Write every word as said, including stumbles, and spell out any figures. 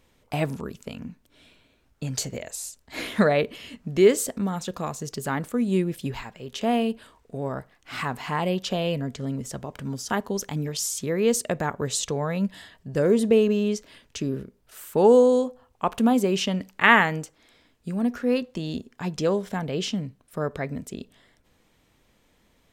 everything into this, right? This masterclass is designed for you if you have H A or have had H A and are dealing with suboptimal cycles, and you're serious about restoring those babies to full optimization, and you want to create the ideal foundation for a pregnancy.